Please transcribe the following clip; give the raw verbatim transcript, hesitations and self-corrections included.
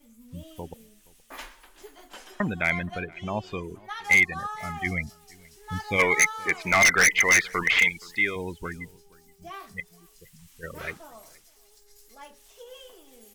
from the diamond, but it can also aid in its undoing. And so it, it's not a great choice for machining steels where you make material like